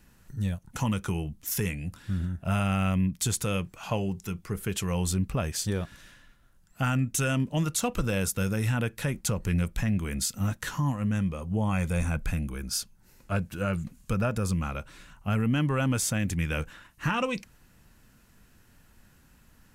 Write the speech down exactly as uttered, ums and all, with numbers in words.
yeah. conical thing mm-hmm. um, just to hold the profiteroles in place. Yeah. And um, on the top of theirs, though, they had a cake topping of penguins. And I can't remember why they had penguins. I, I, but that doesn't matter. I remember Emma saying to me, though, how do we